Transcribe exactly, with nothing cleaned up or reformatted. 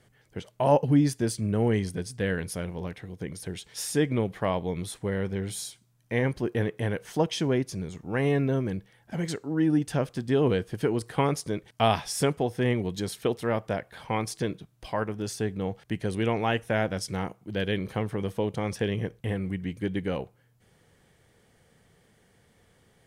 There's always this noise that's there inside of electrical things. There's signal problems where there's ampli and, and it fluctuates and is random, and that makes it really tough to deal with. If it was constant, ah, simple thing, we'll just filter out that constant part of the signal because we don't like that. That's not, that didn't come from the photons hitting it, and we'd be good to go.